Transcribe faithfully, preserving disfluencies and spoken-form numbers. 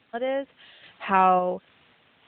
it is, how